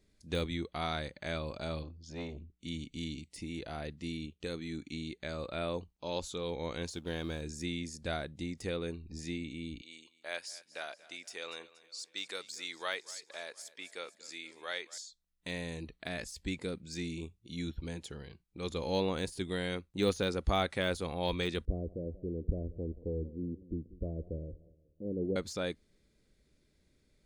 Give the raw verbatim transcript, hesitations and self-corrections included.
W I L L Z E E T I D W E L L. Also on Instagram at z's dot detailing, Z E E S dot detailing. Speak Up Z Writes at Speak Up Z Writes. And at Speak Up Z Youth Mentoring. Those are all on Instagram. He also has a podcast on all major podcast streaming platforms called Z Speaks Podcast. And a website